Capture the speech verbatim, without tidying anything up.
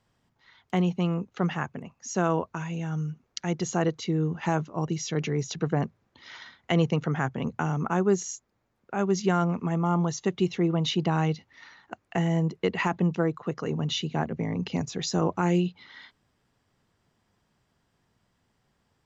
anything from happening. So I um, I decided to have all these surgeries to prevent anything from happening. Um, I was I was young. My mom was fifty-three when she died, and it happened very quickly when she got ovarian cancer. So I